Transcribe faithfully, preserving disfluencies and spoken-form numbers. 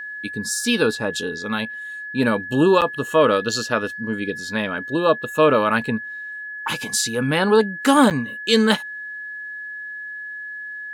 you can see those hedges. And I, you know, blew up the photo. This is how this movie gets its name. I blew up the photo, and I can, I can see a man with a gun in the